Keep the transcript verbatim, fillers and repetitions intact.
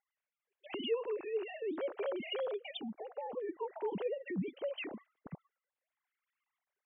Plusieurs revues et feuillets téléphériques sont apparus au cours de la publication.